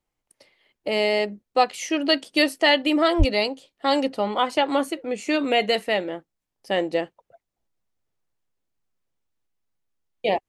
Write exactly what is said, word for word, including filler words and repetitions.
Ee, bak şuradaki gösterdiğim hangi renk? Hangi ton? Ahşap masif mi şu M D F mi? Sence? Ya.